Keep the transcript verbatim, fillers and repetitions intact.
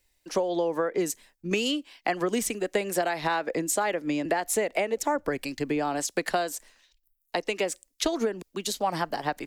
control over is me and releasing the things that I have inside of me. And that's it. And it's heartbreaking, to be honest, because I think as children, we just want to have that happy